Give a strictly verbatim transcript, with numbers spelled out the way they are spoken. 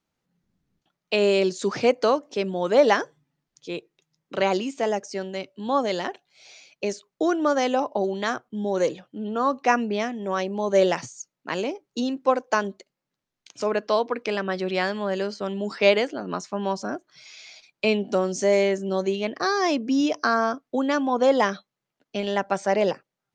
El sujeto que modela, que realiza la acción de modelar, es un modelo o una modelo. No cambia, no hay modelas, ¿vale? Importante, sobre todo porque la mayoría de modelos son mujeres, las más famosas. Entonces no digan, ay, vi a una modela en la pasarela.